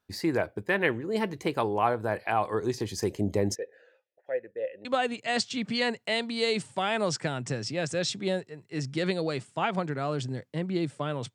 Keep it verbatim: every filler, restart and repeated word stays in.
You see that. But then I really had to take a lot of that out, or at least I should say condense it quite a bit. By the S G P N N B A Finals contest. Yes, S G P N is giving away five hundred dollars in their N B A Finals